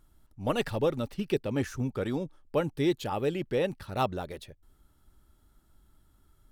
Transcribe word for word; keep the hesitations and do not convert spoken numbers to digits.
મને ખબર નથી કે તમે શું કર્યું પણ તે ચાવેલી પેન ખરાબ લાગે છે.